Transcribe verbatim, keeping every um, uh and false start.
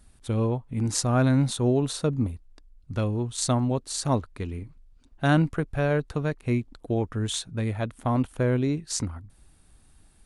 So in silence all submit, though somewhat sulkily, and prepare to vacate quarters they had found fairly snug.